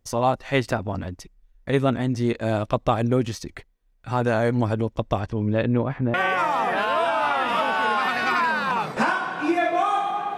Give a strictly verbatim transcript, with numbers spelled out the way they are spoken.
اتصالات حيل تعبان عندي. ايضا عندي قطاع اللوجستيك، هذا واحد من القطاعات لانه احنا